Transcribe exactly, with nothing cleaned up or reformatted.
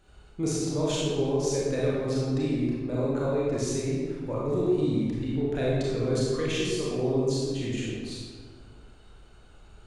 Missus Mushnigaw said that it was indeed melancholy to see what little heed people paid to the most precious of all institutions.